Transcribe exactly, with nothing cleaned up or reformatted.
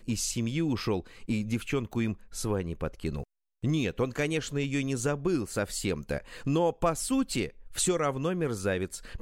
из семьи ушел и девчонку им с Ваней подкинул. Нет, он, конечно, ее не забыл совсем-то, но, по сути, все равно мерзавец,